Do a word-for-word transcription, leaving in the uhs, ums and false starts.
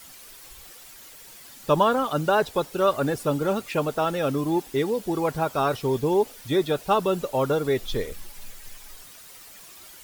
તમારા અંદાજપત્ર અને સંગ્રહ ક્ષમતાને અનુરૂપ એવો પુરવઠાકાર શોધો જે જથ્થાબંધ ઓર્ડર વેચશે.